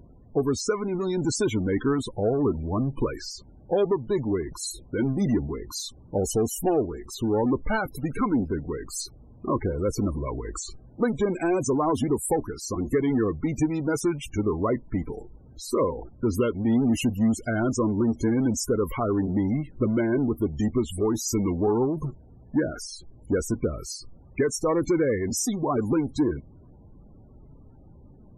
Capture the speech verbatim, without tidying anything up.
Over seventy million decision makers all in one place. All the big wigs, then medium wigs. Also small wigs who are on the path to becoming big wigs. Okay, that's enough about wigs. LinkedIn Ads allows you to focus on getting your B two B message to the right people. So, does that mean you should use ads on LinkedIn instead of hiring me, the man with the deepest voice in the world? Yes. Yes, it does. Get started today and see why LinkedIn...